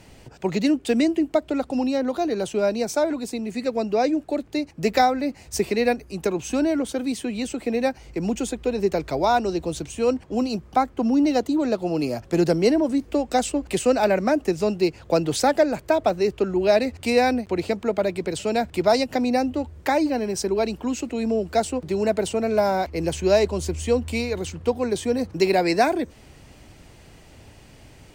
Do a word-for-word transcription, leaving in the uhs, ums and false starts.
porque tiene un tremendo impacto en las comunidades locales. La ciudadanía sabe lo que significa cuando hay un corte de cable, se generan interrupciones en los servicios y eso genera en muchos sectores de Talcahuano, de Concepción, un impacto muy negativo en la comunidad. Pero también hemos visto casos que son alarmantes, donde cuando sacan las tapas de estos lugares, quedan, por ejemplo, para que personas que vayan caminando caigan en ese lugar. Incluso tuvimos un caso de una persona en la, en la ciudad de Concepción que resultó con lesiones de gravedad.